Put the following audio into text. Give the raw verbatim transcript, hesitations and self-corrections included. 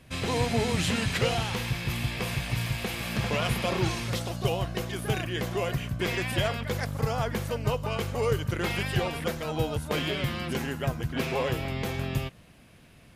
у мужика. Старуха, что в домике за рекой, перед тем, как отправиться на покой, трёх детьёв заколола своей деревянной клепой.